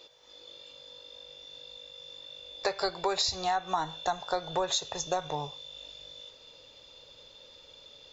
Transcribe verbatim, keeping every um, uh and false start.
Так как больше не обман, там как больше пиздобол.